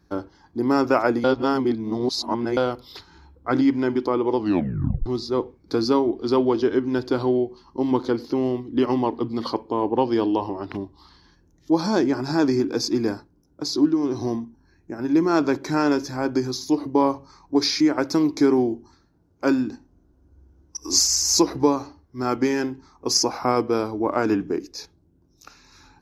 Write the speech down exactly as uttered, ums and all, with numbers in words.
لماذا علي ذامل نص عمنا علي بن أبي طالب رضي الله عنه تزوج ابنته أم كلثوم لعمر بن الخطاب رضي الله عنه. وهي يعني هذه الأسئلة أسألونهم يعني لماذا كانت هذه الصحبة والشيعة تنكر الصحبة ما بين الصحابة وآل البيت؟